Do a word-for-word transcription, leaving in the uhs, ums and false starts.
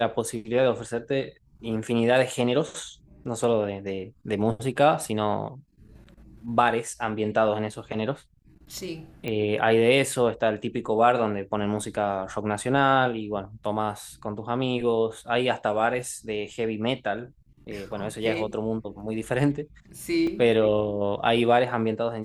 la posibilidad de ofrecerte infinidad de géneros, no solo de, de, de música, sino bares ambientados en esos géneros. Sí. Eh, hay de eso, está el típico bar donde ponen música rock nacional y bueno, tomás con tus amigos. Hay hasta bares de heavy metal. Eh, bueno, eso ya es Ok. otro mundo muy diferente, Sí. pero hay bares ambientados en